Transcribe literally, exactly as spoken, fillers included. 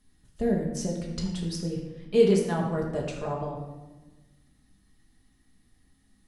Third said contemptuously, "It is not worth the trouble."